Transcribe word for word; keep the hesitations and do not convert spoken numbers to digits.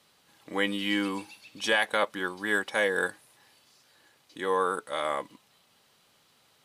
when you jack up your rear tire, your um,